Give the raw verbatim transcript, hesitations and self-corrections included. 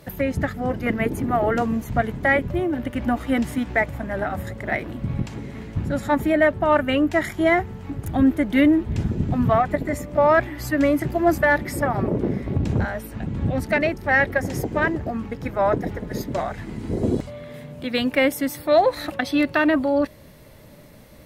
bevestig word deur Metsimaholo munisipaliteit nie, want ek het nog geen feedback van hulle afgekry nie. So ons gaan vir julle 'n paar wenke gee om te doen om water te spaar. So mense, kom ons werk saam. As, ons kan net werk as 'n span om 'n bietjie water te bespaar. Die wenke is soos volg: as jy jou tande borsel